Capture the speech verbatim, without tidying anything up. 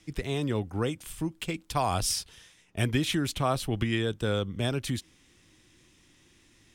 the annual Great Fruitcake Toss, and this year's toss will be at the Manitou